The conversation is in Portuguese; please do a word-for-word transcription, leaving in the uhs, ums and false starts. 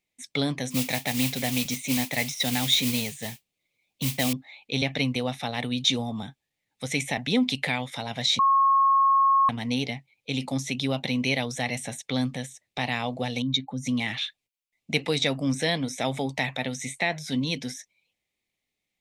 plantas no tratamento da medicina tradicional chinesa. Então, ele aprendeu a falar o idioma. Vocês sabiam que Carl falava chinês? Dessa maneira, ele conseguiu aprender a usar essas plantas para algo além de cozinhar. Depois de alguns anos, ao voltar para os Estados Unidos,